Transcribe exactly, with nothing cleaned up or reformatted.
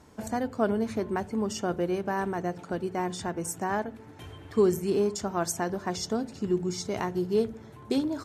دفتر کانون خدمت مشاوره و مددکاری در شبستر توزیع چهارصد و هشتاد کیلو گوشت عقیقه بین